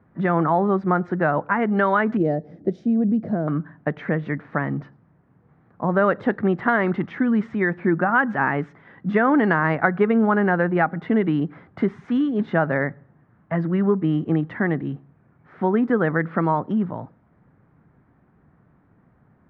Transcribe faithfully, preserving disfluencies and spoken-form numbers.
Joan all those months ago, I had no idea that she would become a treasured friend. Although it took me time to truly see her through God's eyes, Joan and I are giving one another the opportunity to see each other as we will be in eternity, fully delivered from all evil.